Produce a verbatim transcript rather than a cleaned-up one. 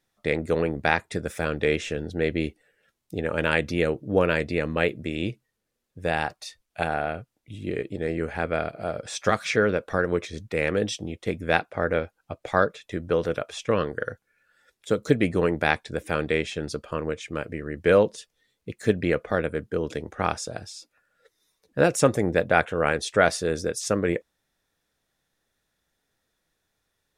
and going back to the foundations. Maybe, you know, an idea, one idea might be that, uh, you, you know, you have a, a structure that part of which is damaged, and you take that part of, apart to build it up stronger. So it could be going back to the foundations upon which it might be rebuilt. It could be a part of a building process. And that's something that Doctor Ryan stresses, that somebody